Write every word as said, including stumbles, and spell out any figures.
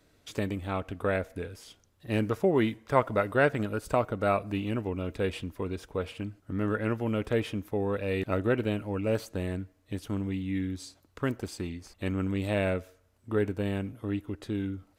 understanding how to graph this. And before we talk about graphing it, let's talk about the interval notation for this question. Remember, interval notation for a, a greater than or less than is when we use parentheses. And when we have greater than or equal to